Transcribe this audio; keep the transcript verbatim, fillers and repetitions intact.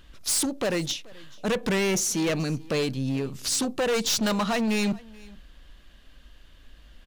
всупереч репресіям імперії, всупереч намаганню